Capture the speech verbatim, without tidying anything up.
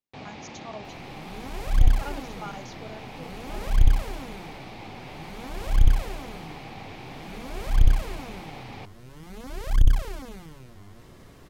once told him that butterflies were a good thing.